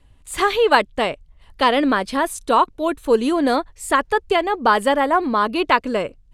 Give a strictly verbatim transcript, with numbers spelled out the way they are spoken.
उत्साही वाटतंय, कारण माझ्या स्टॉक पोर्टफोलिओनं सातत्यानं बाजाराला मागे टाकलंय.